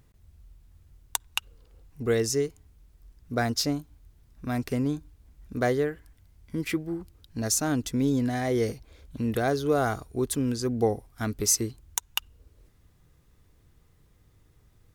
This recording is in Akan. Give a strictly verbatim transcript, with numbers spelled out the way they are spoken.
brɛze, bankye, mankani, bayer, ntwibu, na santumi nyinaa yɛ nduazo a wotum ze bɔ ampese.